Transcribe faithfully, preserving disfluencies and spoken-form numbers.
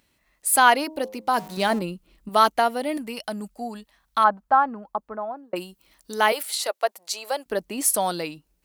ਸਾਰੇ ਪ੍ਰਤੀਭਾਗੀਆਂ ਨੇ ਵਾਤਾਵਰਣ ਦੇ ਅਨੁਕੂਲ ਆਦਤਾਂ ਨੂੰ ਅਪਣਾਉਣ ਲਈ ਲਾਈਫ ਸ਼ਪਥ ਜੀਵਨ ਪ੍ਰਤੀ ਸਹੁੰ ਲਈ।